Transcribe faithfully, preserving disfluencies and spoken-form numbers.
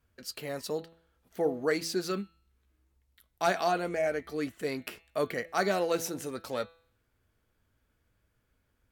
gets canceled for racism, I automatically think, okay, I gotta listen to the clip.